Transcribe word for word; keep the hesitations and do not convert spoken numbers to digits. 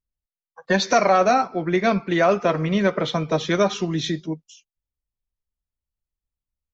Aquesta errada obliga a ampliar el termini de presentació de sol·licituds.